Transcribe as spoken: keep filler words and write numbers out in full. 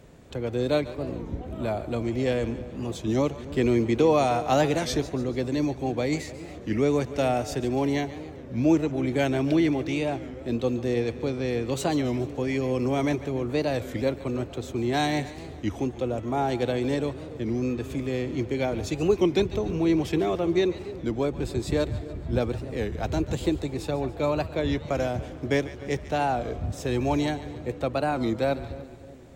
Esta catedral con la, la homilía de Monseñor, que nos invitó a, a dar gracias por lo que tenemos como país, y luego esta ceremonia muy republicana, muy emotiva, en donde después de dos años hemos podido nuevamente volver a desfilar con nuestras unidades y junto a la Armada y Carabineros en un desfile impecable. Así que muy contento, muy emocionado también de poder presenciar la, eh, a tanta gente que se ha volcado a las calles para ver esta ceremonia, esta parada militar